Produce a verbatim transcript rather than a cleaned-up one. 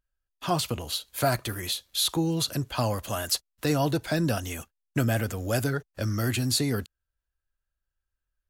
Hospitals, factories, schools, and power plants, they all depend on you. No matter the weather, emergency, or